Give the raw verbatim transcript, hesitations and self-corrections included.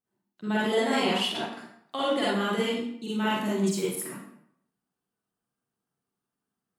Marlena Jaszczak, Olga Madej i Marta Niedźwiecka.